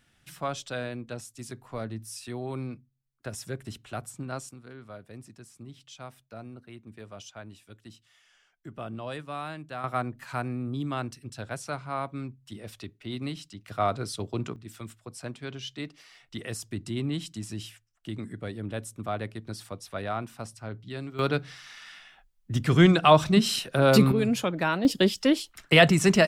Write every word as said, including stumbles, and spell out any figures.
vorstellen, dass diese Koalition das wirklich platzen lassen will, weil wenn sie das nicht schafft, dann reden wir wahrscheinlich wirklich über Neuwahlen. Daran kann niemand Interesse haben, die F D P nicht, die gerade so rund um die fünf Prozent Hürde steht, die S P D nicht, die sich gegenüber ihrem letzten Wahlergebnis vor zwei Jahren fast halbieren würde. Die Grünen auch nicht. Die ähm, Grünen schon gar nicht, richtig? Ja, die sind ja